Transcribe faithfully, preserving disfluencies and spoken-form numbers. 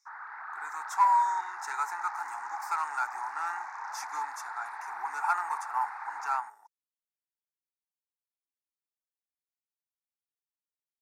그래서 처음 제가 생각한 영국사랑 라디오는 지금 제가 이렇게 오늘 하는 것처럼 혼자 뭐